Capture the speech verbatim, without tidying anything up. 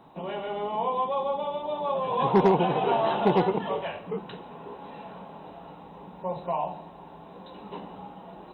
Wait, wait, wait, whoa, whoa, whoa, whoa, whoa, whoa, whoa, whoa. Okay. Close call.